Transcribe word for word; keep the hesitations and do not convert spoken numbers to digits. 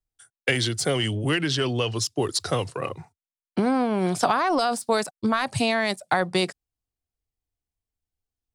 Asia, tell me, where does your love of sports come from? Mm, so I love sports. My parents are big